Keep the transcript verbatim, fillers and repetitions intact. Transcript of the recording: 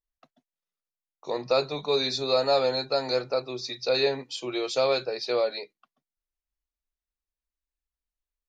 Kontatuko dizudana benetan gertatu zitzaien zure osaba eta izebari.